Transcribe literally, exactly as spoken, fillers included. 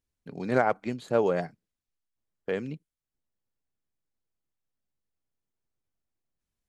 ونلعب جيم سوا يعني. فاهمني؟